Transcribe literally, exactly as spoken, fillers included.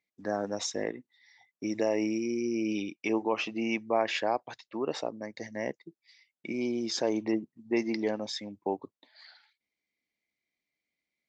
da, da série. E daí eu gosto de baixar a partitura, sabe, na internet e sair de- dedilhando assim um pouco.